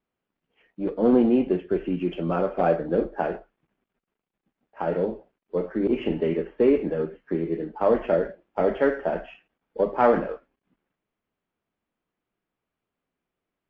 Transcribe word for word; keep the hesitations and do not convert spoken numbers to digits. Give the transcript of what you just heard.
You only need this procedure to modify the note type, title, or creation date of saved notes created in PowerChart, PowerChart Touch, or PowerNote.